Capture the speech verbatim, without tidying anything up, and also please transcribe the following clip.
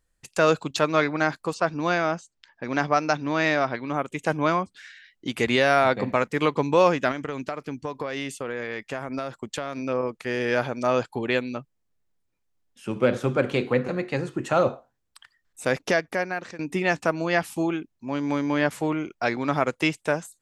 He estado escuchando algunas cosas nuevas, algunas bandas nuevas, algunos artistas nuevos, y quería Ok. compartirlo con vos y también preguntarte un poco ahí sobre qué has andado escuchando, qué has andado descubriendo. Súper, súper. ¿Qué? Cuéntame qué has escuchado. Sabes que acá en Argentina está muy a full, muy, muy, muy a full algunos artistas.